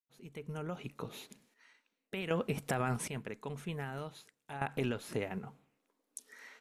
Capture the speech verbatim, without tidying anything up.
y tecnológicos, pero estaban siempre confinados a el océano.